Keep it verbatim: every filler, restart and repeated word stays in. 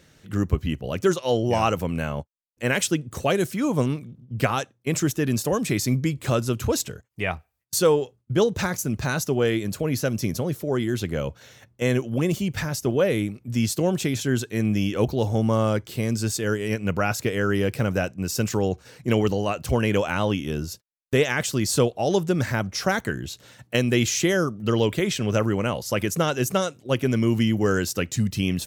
group of people. Like there's a lot yeah. of them now. And actually quite a few of them got interested in storm chasing because of Twister. Yeah. So Bill Paxton passed away in twenty seventeen. It's only four years ago. And when he passed away, the storm chasers in the Oklahoma, Kansas area, Nebraska area, kind of that in the central, you know, where the Tornado Alley is, they actually, so all of them have trackers and they share their location with everyone else. Like it's not, it's not like in the movie where it's like two teams